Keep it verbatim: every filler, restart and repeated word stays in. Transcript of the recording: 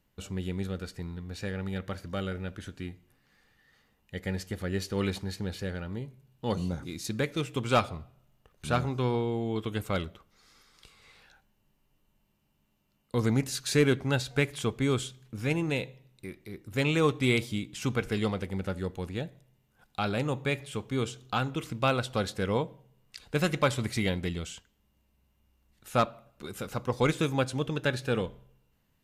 δώσουμε γεμίσματα στην μεσαία γραμμή για να πάρει την μπάλα, να πεις ότι έκανες κεφαλιές, όλες είναι στη μεσαία γραμμή. Όχι. Ναι. Οι συμπαίκτες σου το ψάχνουν. Ψάχνουν ναι. το, το κεφάλι του. Ο Δημήτρης ξέρει ότι είναι ένας παίκτης ο οποίος δεν είναι. Δεν λέω ότι έχει σούπερ τελειώματα και με τα δυο πόδια, αλλά είναι ο παίκτης ο οποίος, αν του έρθει μπάλα στο αριστερό, δεν θα την πάει στο δεξί για να τελειώσει. Θα, θα, θα προχωρήσει το βηματισμό του με τα αριστερό.